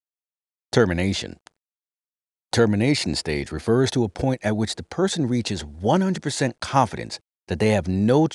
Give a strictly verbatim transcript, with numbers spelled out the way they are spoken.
Termination. Termination stage refers to a point at which the person reaches one hundred percent confidence that they have no